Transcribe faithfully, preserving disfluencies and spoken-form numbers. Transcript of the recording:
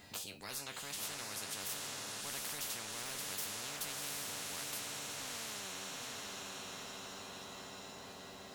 he wasn't a Christian, or was it just what a Christian was was new to you, or what?